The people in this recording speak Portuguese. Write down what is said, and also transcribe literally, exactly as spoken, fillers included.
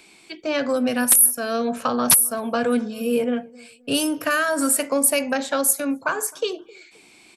Que tem aglomeração, falação, barulheira. E em casa você consegue baixar os filmes quase que.